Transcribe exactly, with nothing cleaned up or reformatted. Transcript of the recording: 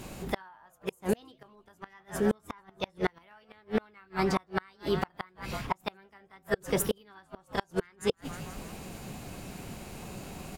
d'expressament i que moltes vegades no saben què és una garoina, no n'han menjat mai i per tant estem encantats doncs, que estiguin a les vostres mans.